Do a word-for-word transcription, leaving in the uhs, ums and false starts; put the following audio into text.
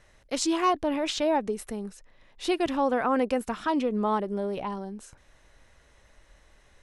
If she had but her share of these things, she could hold her own against a hundred Maude and Lily Allens.